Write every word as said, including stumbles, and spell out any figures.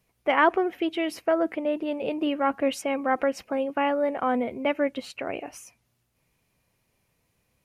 The album features fellow Canadian indie rocker Sam Roberts playing violin on "Never Destroy Us".